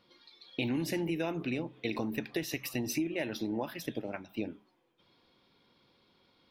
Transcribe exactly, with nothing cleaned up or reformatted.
En un sentido amplio, el concepto es extensible a los lenguajes de programación.